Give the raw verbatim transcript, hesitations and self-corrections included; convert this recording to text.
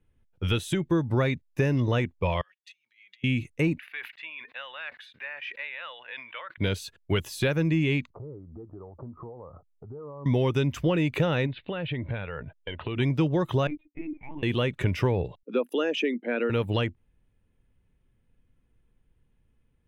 The super bright thin light bar T B D eight fifteen L X A L in darkness with seventy-eight K digital controller. There are more than twenty kinds flashing pattern, including the work light and alley light control. The flashing pattern of light